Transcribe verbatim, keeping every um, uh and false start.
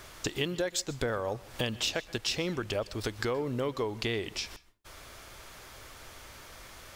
To index the barrel and check the chamber depth with a go, no-go gauge.